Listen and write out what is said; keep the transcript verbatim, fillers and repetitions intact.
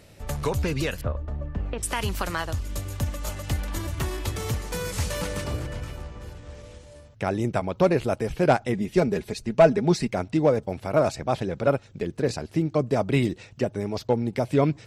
COPE Bierzo. Estar informado. Calienta Motores, la tercera edición del Festival de Música Antigua de Ponferrada, se va a celebrar del tres al cinco de abril. Ya tenemos comunicación